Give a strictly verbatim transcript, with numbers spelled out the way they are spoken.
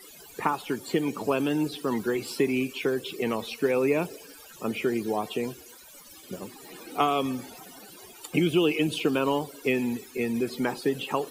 Pastor Tim Clemens from Grace City Church in Australia. I'm sure he's watching. No. Um, he was really instrumental in, in this message, helped